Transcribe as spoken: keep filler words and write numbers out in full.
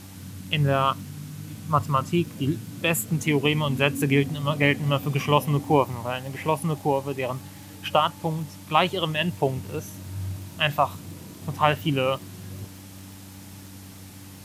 in der Mathematik, die besten Theoreme und Sätze gelten immer, gelten immer für geschlossene Kurven, weil eine geschlossene Kurve, deren Startpunkt gleich ihrem Endpunkt ist, einfach total viele